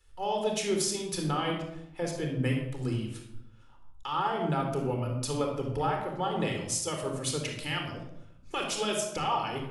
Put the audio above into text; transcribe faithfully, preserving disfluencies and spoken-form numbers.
All that you have seen tonight has been make-believe. I'm not the woman to let the black of my nails suffer for such a camel, much less die.